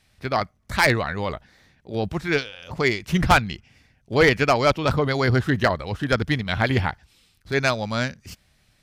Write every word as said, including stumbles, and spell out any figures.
知道太软弱了，我不是会轻看你，我也知道我要坐在后面我也会睡觉的，我睡觉的比你们还厉害。所以呢，我们